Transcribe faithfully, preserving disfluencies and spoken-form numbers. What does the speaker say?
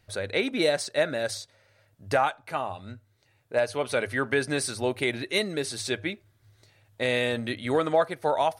website, A B S M S dot com. That's the website. If your business is located in Mississippi and you're in the market for office